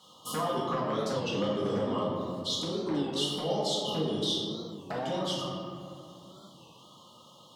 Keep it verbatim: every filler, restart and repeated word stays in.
Fry the proper attention under the headline, State makes false claims against